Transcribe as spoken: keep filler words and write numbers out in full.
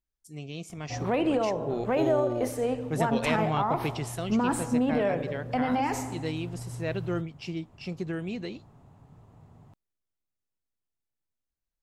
Ninguém se machucou. Radio, tipo, radio ou, is a por exemplo, era uma competição de quem fazia a melhor casa, e daí vocês fizeram dormir, tinham que dormir daí?